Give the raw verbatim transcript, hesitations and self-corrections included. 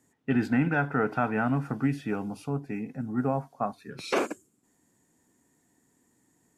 It is named after Ottaviano Fabrizio Mossotti and Rudolf Clausius.